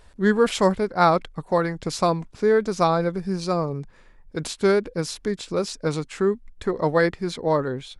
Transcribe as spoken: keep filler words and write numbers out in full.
We were sorted out according to some clear design of his own, and stood as speechless as a troop to await his orders.